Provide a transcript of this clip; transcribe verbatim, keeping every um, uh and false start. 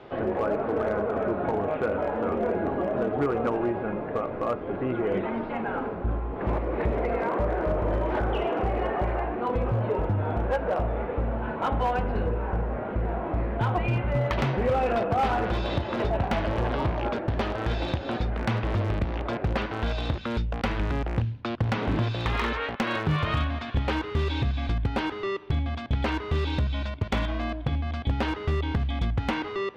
Invite the way of the polo shirt, so there's really no reason for, for us to be here. Let's go. I'm going to. I'm leaving. See you later. Bye.